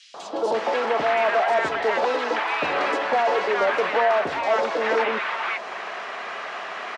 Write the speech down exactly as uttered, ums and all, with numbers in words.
Everything Louis